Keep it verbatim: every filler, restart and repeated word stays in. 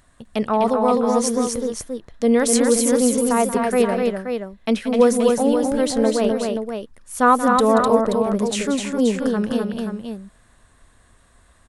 and all the world was asleep. The nurse who was sitting beside the cradle, and who was the only person awake, saw the door open and the true queen come in.